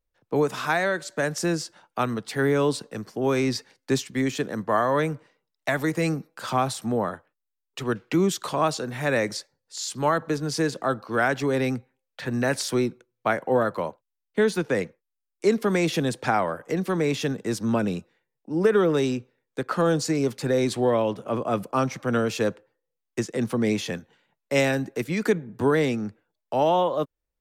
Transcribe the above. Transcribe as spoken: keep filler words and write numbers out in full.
But with higher expenses on materials, employees, distribution, and borrowing, everything costs more. To reduce costs and headaches, smart businesses are graduating to NetSuite by Oracle. Here's the thing. Information is power. Information is money. Literally, the currency of today's world of, of entrepreneurship is information. And if you could bring all of